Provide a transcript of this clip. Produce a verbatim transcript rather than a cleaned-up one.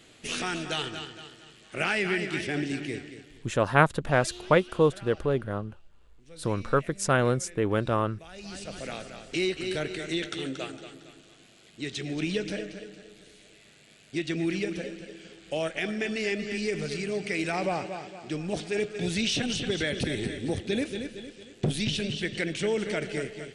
We shall have to pass quite close to their playground. So in perfect silence, they went on. और M N A M P A वजीरों के अलावा जो मुख्तलिफ positions पे बैठे हैं, मुख्तलिफ पोजीशंस पे कंट्रोल करके